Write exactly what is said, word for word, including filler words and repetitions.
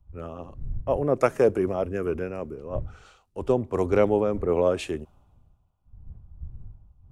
na, a ona také primárně vedena byla, o tom programovém prohlášení.